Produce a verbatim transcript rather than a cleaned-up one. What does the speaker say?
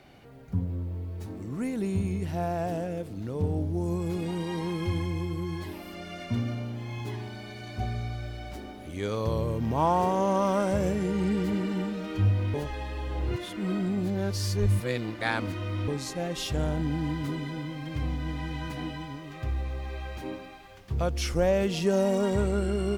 really have no worth. You're mine, as if in possession, a treasure